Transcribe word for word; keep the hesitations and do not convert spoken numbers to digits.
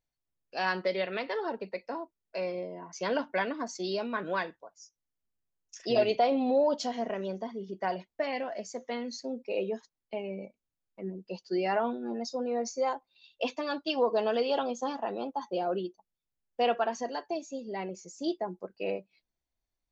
Anteriormente los arquitectos eh, hacían los planos así en manual, pues. Y Sí. ahorita hay muchas herramientas digitales, pero ese pensum que ellos, eh, en el que estudiaron en esa universidad, es tan antiguo que no le dieron esas herramientas de ahorita. Pero para hacer la tesis la necesitan, porque